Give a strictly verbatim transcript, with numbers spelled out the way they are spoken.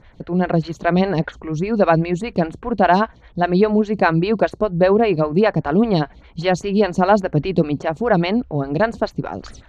Un enregistrament exclusiu de Bad Music que ens portarà la millor música en viu que es pot veure i gaudir a Catalunya, ja sigui en sales de petit o mitjà aforament o en grans festivals.